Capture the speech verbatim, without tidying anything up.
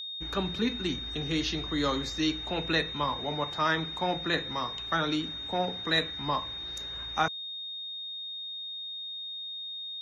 completely in Haitian Creole, you say complètement. One more time, complètement. Finally, complètement.